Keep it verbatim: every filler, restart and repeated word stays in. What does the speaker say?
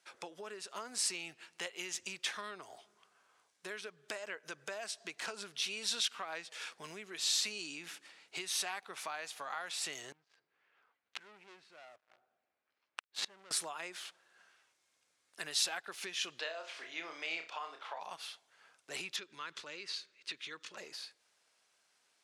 but what is unseen that is eternal. There's a better, the best, because of Jesus Christ, when we receive his sacrifice for our sins, through his uh, sinless life and his sacrificial death for you and me upon the cross, that he took my place, he took your place.